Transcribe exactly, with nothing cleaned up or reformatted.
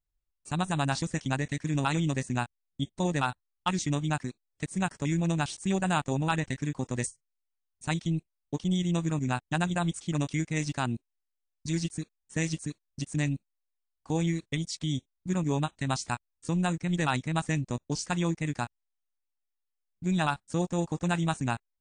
様々な書籍が出てくるのは良いのですが、一方では、ある種の美学、哲学というものが必要だなと思われてくることです。最近、お気に入りのブログが柳田光弘の休憩時間。充実、誠実、実年。こういう エイチピー ブログを待ってました。そんな受け身ではいけませんとお叱りを受けるか。分野は相当異なりますが、